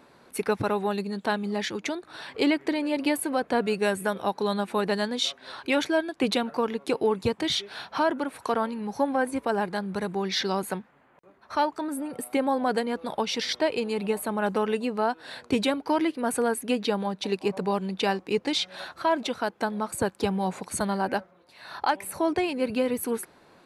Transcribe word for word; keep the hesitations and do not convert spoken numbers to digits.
Energetika farovonligini ta'minlash uchun elektr energiyasi va tabiiy gazdan oqilona foydalanish, yoshlarni tejamkorlikka o'rgatish har bir fuqaroning muhim vazifalaridan biri bo'lishi lozim. Xalqimizning iste'mol madaniyatini oshirishda energiya samaradorligi va tejamkorlik masalasiga jamoatchilik e'tiborini jalb etish har jihatdan maqsadga muvofiq sanaladi. Aks holda energiya resurslari